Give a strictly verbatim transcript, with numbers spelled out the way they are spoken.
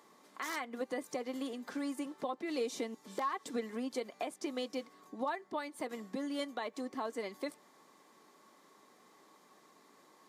And with a steadily increasing population that will reach an estimated one point seven billion by two thousand fifty.